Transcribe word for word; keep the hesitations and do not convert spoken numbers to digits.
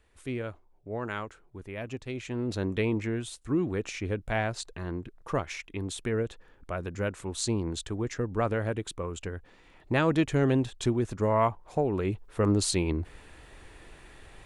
Fia, worn out with the agitations and dangers through which she had passed, and crushed in spirit by the dreadful scenes to which her brother had exposed her, now determined to withdraw wholly from the scene.